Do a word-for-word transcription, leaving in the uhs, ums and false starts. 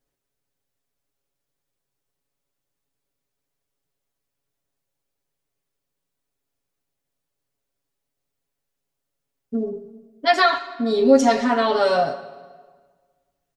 嗯，那像你目前看到的